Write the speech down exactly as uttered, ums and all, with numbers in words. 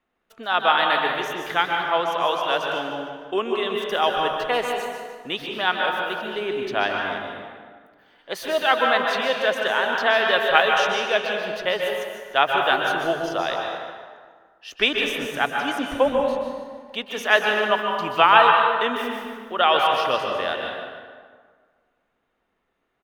aber einer gewissen Krankenhausauslastung Ungeimpfte auch mit Tests nicht mehr am öffentlichen Leben teilnehmen. Es wird argumentiert, dass der Anteil der falsch negativen Tests dafür dann zu hoch sei. Spätestens ab diesem Punkt gibt es also nur noch die Wahl, impfen oder ausgeschlossen werden.